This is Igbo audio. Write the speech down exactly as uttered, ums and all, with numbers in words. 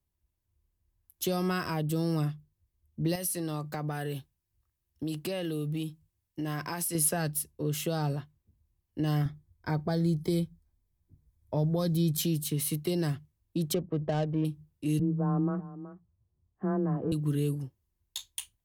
Chioma Ajunwa, Blessing Okabari, Mikel Obi na Asisat Oshoala na-akpalite ọgbọ dị iche iche site na ichepụta dị ịrịba ama ha na egwuregwu.